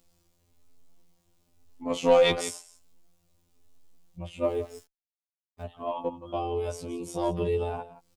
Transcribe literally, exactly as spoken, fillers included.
مشروع إكس مشروع إكس. أنا ياسمين صابري. لا